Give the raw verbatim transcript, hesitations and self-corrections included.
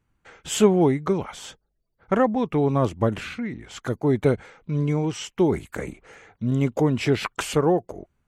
Свой глаз. Работы у нас большие, с какой-то неустойкой. Не кончишь к сроку,